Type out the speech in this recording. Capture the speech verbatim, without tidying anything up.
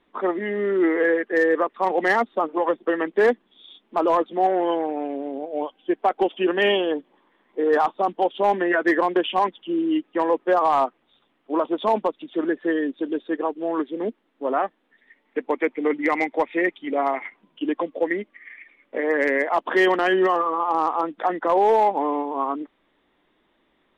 prévu et Bertrand Roméas, un joueur expérimenté. Malheureusement, on, on, c'est pas confirmé et à cent pour cent, mais il y a des grandes chances qui, qui ont l'opère pour la saison parce qu'il s'est blessé, il s'est blessé gravement le genou. Voilà. C'est peut-être le ligament croisé qu'il a, qu'il est compromis. Et après, on a eu un, un, un K O, un,